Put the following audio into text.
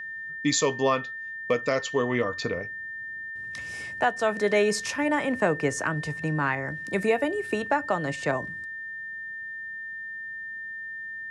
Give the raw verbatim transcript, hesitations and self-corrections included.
be so blunt, but that's where we are today. That's all for today's China in Focus. I'm Tiffany Meyer. If you have any feedback on the show,